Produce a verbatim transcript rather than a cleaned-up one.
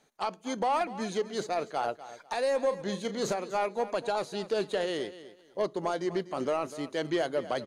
अब की बार बीजेपी सरकार, अरे वो बीजेपी सरकार को पचास सीटें चाहिए और तुम्हारी भी पंद्रह सीटें भी अगर बच